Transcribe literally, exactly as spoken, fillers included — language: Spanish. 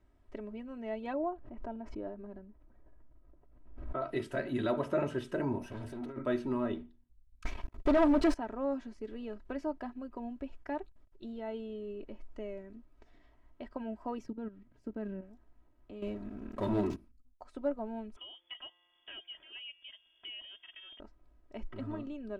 Extremos. Bien donde hay agua están las ciudades más grandes. Ah, está, y el agua está en los extremos, en el centro del país no hay. Tenemos muchos arroyos y ríos, por eso acá es muy común pescar y hay este es como un hobby súper súper eh, común. Súper común. Es, es muy lindo.